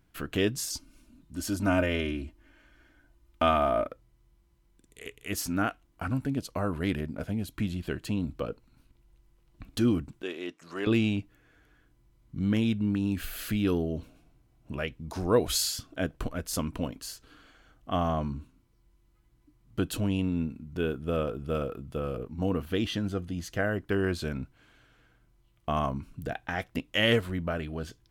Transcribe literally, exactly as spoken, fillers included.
for kids. This is not a, uh, it's not, I don't think it's R rated. I think it's P G thirteen, but dude, it really made me feel like gross at, at some points. Um, between the, the, the, the motivations of these characters and, um, the acting, everybody was